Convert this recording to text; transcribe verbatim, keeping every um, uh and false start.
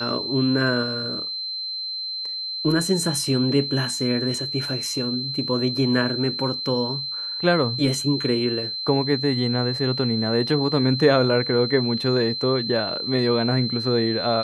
una, una sensación de placer, de satisfacción, tipo de llenarme por todo. Claro, Y es increíble. como que te llena de serotonina. De hecho, justamente hablar, creo que mucho de esto ya me dio ganas incluso de ir a